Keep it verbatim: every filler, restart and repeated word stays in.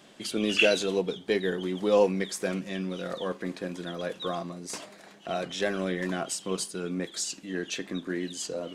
Because when these guys are a little bit bigger, we will mix them in with our Orpingtons and our light Brahmas. Uh, generally, you're not supposed to mix your chicken breeds uh,